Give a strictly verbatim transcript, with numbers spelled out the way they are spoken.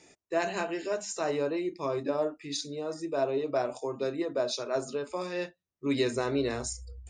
در حقیقت سیاره‌ای پایدار پیش‌نیازی برای برخورداری بشر از رفاه روی زمین است.